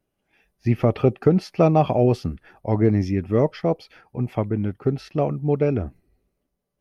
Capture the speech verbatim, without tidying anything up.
Sie vertritt Künstler nach außen, organisiert Workshops und verbindet Künstler und Modelle.